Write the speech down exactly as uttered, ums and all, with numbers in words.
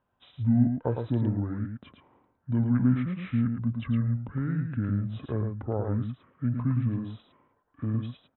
do accelerate the relationship between pay gains and price increases is